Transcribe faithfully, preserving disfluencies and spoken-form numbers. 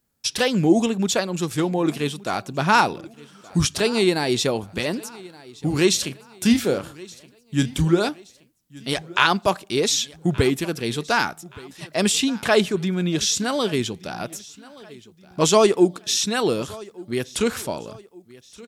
streng mogelijk moet zijn om zoveel mogelijk resultaat te behalen. Hoe strenger je naar jezelf bent, hoe restrictiever je doelen en je aanpak is, hoe beter het resultaat. En misschien krijg je op die manier sneller resultaat, maar zal je ook sneller weer terugvallen.